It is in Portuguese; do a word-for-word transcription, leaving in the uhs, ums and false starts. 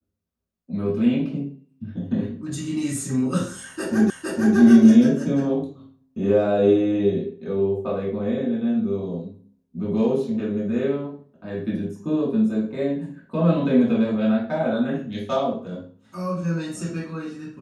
O meu drink, O digníssimo. o digníssimo. E aí eu falei com ele, né, do, do ghosting que ele me deu. Aí ele pediu desculpa, não sei o quê. Como eu não tenho muita vergonha na cara, né? Me falta. Obviamente você pegou ele